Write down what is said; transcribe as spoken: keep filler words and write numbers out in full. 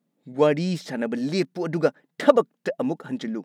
ꯋꯥꯔꯤ ꯁꯥꯅꯕ ꯂꯦꯞꯄꯨ ꯑꯗꯨꯒ ꯊꯕꯛꯇ ꯑꯃꯨꯛ ꯍꯟꯖꯤꯜꯂꯨ!